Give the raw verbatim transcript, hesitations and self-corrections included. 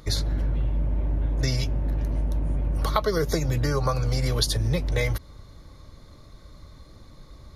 The popular thing to do among the media was to nickname